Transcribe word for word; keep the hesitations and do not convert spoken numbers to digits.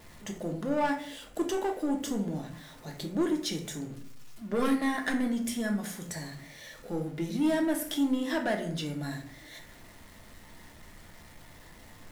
tukomboa kutoka kwa utumwa wa kiburi chetu. Bwana amenitia mafuta kuwahubiria maskini habari njema.